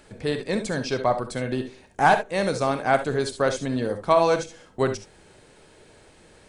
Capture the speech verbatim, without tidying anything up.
A paid internship opportunity at Amazon after his freshman year of college, which